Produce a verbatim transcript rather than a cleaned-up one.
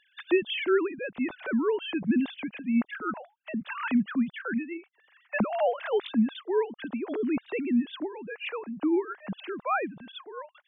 fit surely that the ephemeral should minister to the eternal, and time to eternity, and all else in this world to the only thing in this world that shall endure and survive in this world.